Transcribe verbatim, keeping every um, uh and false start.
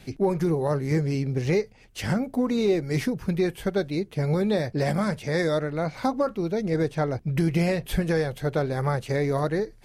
원주로 월 예미임브제 장고리의 매슈 푼데 쳐다디 대원에 레마 제여를 학벌도다 예배찰라 누데 천자양 쳐다 레마 제여를